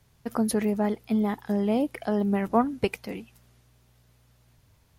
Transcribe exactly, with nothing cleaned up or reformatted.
Juega con su rival en la League, el Melbourne Victory.